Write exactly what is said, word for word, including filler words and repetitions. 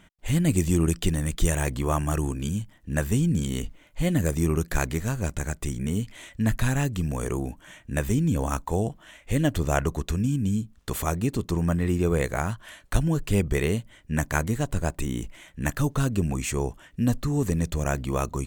Hena gĩthiũrũrĩ kĩnene kĩa rangi wa maruni, na thĩiniĩ hena gathiũrũrĩ kangĩ ga gatagatĩ-inĩ na ka rangi mwerũ, na thĩiniĩ wako hena tũthandũkũ tũnini tũbangĩtwo tũrũmanĩrĩire wega, kamwe ke mbere na kangĩ gatagatĩ na kau kangĩ mũico, na tuothe nĩ twa rangi wa ngoikoni.